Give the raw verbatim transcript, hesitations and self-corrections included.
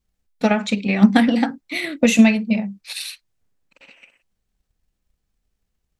Fotoğraf çekiliyor onlarla. Hoşuma gidiyor.